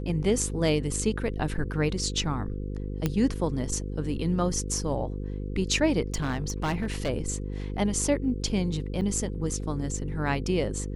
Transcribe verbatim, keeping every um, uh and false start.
In this lay the secret of her greatest charm, a youthfulness of the inmost soul, betrayed at times by her face, and a certain tinge of innocent wistfulness in her ideas,